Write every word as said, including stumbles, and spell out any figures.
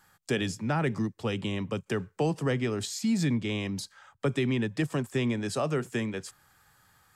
that is not a group play game, but they're both regular season games, but they mean a different thing in this other thing that's